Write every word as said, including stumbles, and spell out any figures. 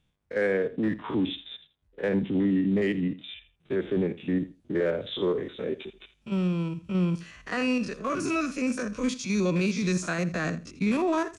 uh, we pushed and we made it. Definitely, we are so excited. Mm, mm. And what are some of the things that pushed you or made you decide that, you know what,